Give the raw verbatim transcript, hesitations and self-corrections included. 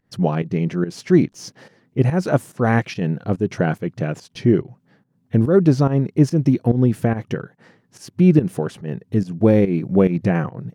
It's why dangerous streets. It has a fraction of the traffic deaths too. And road design isn't the only factor. Speed enforcement is way, way down.